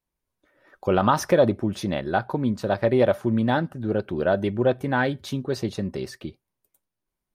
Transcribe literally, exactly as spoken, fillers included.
Con la maschera di Pulcinella comincia la carriera fulminante e duratura dei burattinai cinque-seicenteschi.